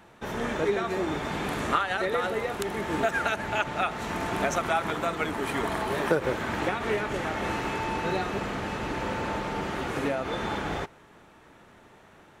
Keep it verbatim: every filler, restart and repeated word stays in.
हाँ यार ऐसा प्यार मिलता है तो बड़ी खुशी होती है। यहाँ पे यहाँ पे यहाँ पे